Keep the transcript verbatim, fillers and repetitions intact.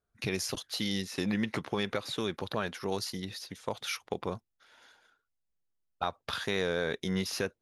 qu'elle est sortie. C'est limite le premier perso et pourtant elle est toujours aussi, si forte, je comprends pas. Après euh, Initiate